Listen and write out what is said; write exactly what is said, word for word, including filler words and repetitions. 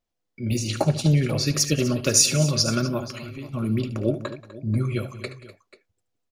Mais ils continuent leurs expérimentations dans un manoir privé dans le Millbrook, New York.